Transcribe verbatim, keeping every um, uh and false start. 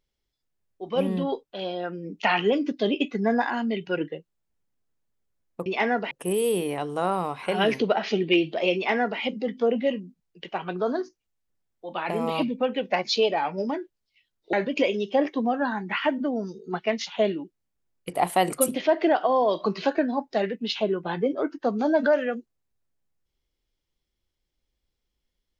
امم. وبرضو آم، اتعلمت طريقة ان انا اعمل برجر. يعني انا بحب اوكي، الله حلو. عملته بقى في البيت بقى. يعني انا بحب البرجر بتاع ماكدونالدز، وبعدين بحب اه. البرجر بتاع الشارع عموما على البيت، لاني كلته مرة عند حد وما كانش حلو. كنت اتقفلتي. فاكرة اه كنت فاكرة ان هو بتاع البيت مش حلو، بعدين قلت طب ما انا اجرب.